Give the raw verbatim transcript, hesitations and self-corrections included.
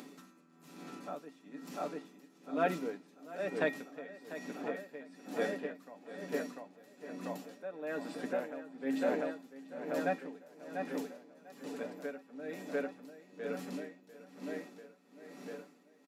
Oh, this is. Oh, this is. The ladybirds. They take the pets. Take the pets. They care crops. Care crops. Care crops. That allows us to grow healthy vegetables naturally. Naturally. That's better for me. Better for me. Better for me. Better for me.